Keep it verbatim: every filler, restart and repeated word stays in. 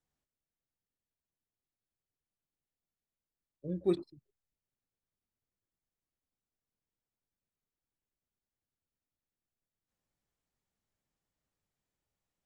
Un cuchillo.